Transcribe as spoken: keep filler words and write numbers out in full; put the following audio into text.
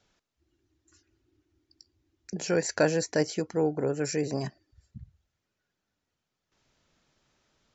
джой скажи статью про угрозу жизни